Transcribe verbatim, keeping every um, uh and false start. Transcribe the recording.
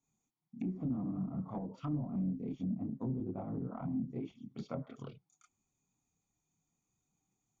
These phenomena are called tunnel ionization and over-the-barrier ionization, respectively.